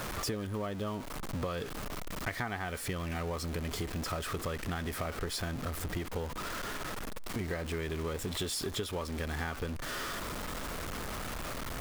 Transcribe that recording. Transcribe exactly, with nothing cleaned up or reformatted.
to and who I don't, but I kind of had a feeling I wasn't going to keep in touch with like ninety-five percent of the people we graduated with. It just it just wasn't going to happen.